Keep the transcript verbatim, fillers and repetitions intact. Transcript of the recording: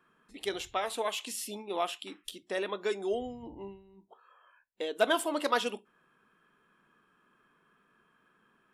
pequeno espaço, eu acho que sim. Eu acho que, que Telemann ganhou um... um é, da mesma forma que a magia do